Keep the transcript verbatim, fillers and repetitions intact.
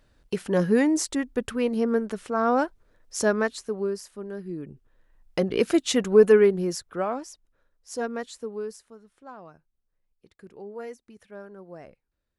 If Nahun stood between him and the flower, so much the worse for Nahun. And if it should wither in his grasp, so much the worse for the flower. It could always be thrown away.